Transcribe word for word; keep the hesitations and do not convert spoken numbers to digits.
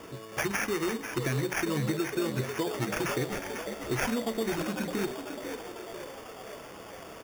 Aïsséré, c'est un excellent développeur de force et de fourchette, et s'il aura encore des difficultés